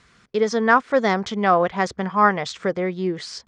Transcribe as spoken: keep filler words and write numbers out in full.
It is enough for them to know it has been harnessed for their use.